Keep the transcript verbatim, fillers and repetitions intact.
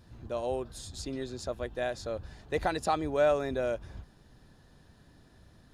the old seniors and stuff like that. So they kind of taught me well, and uh,